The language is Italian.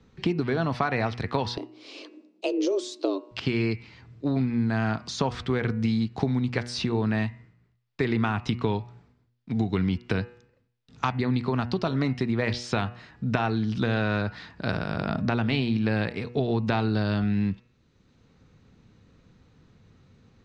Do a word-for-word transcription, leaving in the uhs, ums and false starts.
che dovevano fare altre cose. È giusto che un software di comunicazione telematico, Google Meet, abbia un'icona totalmente diversa dal, uh, uh, dalla mail eh, o dal... Um,